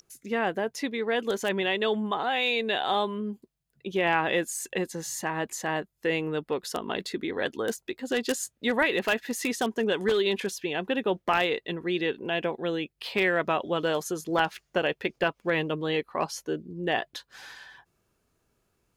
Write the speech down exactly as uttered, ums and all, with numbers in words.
Yeah, that To Be Read list, I mean, I know mine, um yeah, it's it's a sad, sad thing, the books on my To Be Read list, because I just you're right, if I p see something that really interests me, I'm gonna go buy it and read it, and I don't really care about what else is left that I picked up randomly across the net.